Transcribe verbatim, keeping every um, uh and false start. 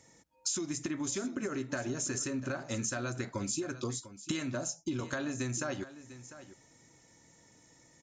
Su distribución prioritaria se centra en salas de conciertos, tiendas y locales de ensayo.